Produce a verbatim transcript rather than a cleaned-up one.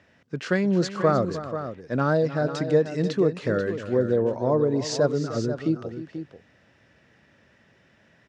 The train was crowded, and I had to get into a carriage where there were already seven other people.